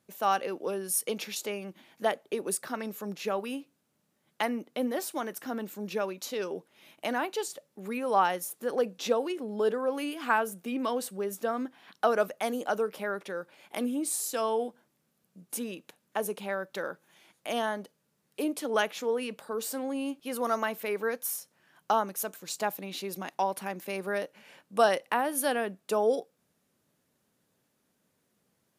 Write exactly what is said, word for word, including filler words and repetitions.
thought it was interesting that it was coming from Joey. And in this one, it's coming from Joey too. And I just realized that, like, Joey literally has the most wisdom out of any other character. And he's so deep as a character. And intellectually, personally, he's one of my favorites. Um, except for Stephanie, she's my all-time favorite. But as an adult,